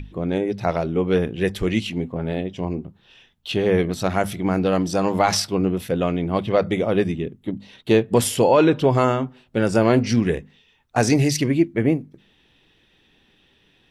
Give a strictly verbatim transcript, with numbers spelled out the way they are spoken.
کنه، یه تقلب رتوریکی میکنه، چون که مثلا حرفی که من دارم میزنم وصل کنه به فلان اینها که بعد بگه آره دیگه، که با سوال تو هم به نظر من جوره، از این حیث که بگی ببین